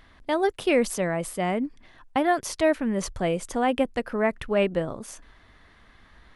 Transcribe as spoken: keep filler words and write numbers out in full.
"Now look here, sir," I said. "I don't stir from this place till I get the correct way bills."